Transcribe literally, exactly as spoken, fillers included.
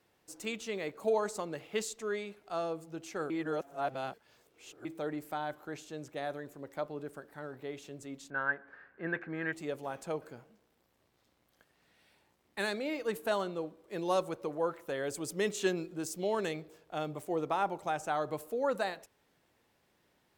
teaching a course on the history of the church. About thirty-five Christians gathering from a couple of different congregations each night in the community of Lautoka. And I immediately fell in, the, in love with the work there. As was mentioned this morning um, before the Bible class hour, before that,